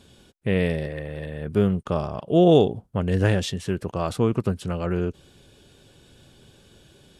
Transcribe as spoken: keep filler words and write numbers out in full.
えー、文化を、まあ、根絶やしにするとか、そういうことにつながる